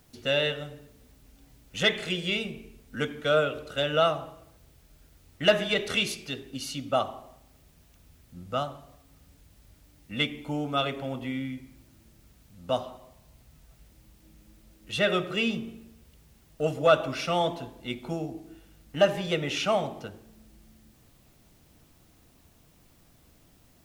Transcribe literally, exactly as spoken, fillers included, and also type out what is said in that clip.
J'ai crié, le cœur très las, la vie est triste ici-bas. Bas, l'écho m'a répondu, bas. J'ai repris, aux voix touchantes, écho, la vie est méchante.